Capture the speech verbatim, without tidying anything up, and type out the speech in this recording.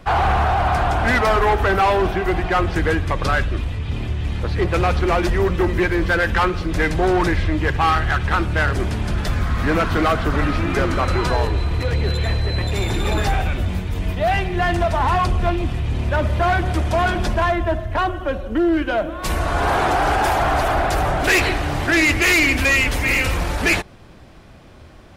Über Europa hinaus, über die ganze Welt verbreiten. Das internationale Judentum wird in seiner ganzen dämonischen Gefahr erkannt werden. Wir Nationalsozialisten werden dafür sorgen. Die Engländer behaupten, das deutsche Volk sei des Kampfes müde. Nicht wie die leben wir, nicht